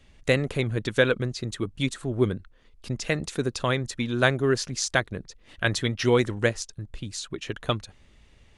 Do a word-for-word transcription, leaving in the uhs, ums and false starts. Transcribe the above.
Then came her development into a beautiful woman, content for the time to be languorously stagnant and to enjoy the rest and peace which had come to her.